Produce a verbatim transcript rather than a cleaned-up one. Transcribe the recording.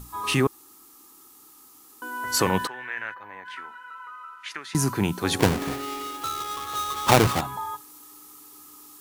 日はその透明な輝きをひとしずくに閉じ込めて、ハルファン